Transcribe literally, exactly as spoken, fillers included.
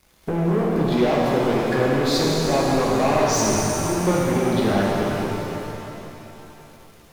Um grupo de afro-americanos sentado na base de uma grande árvore.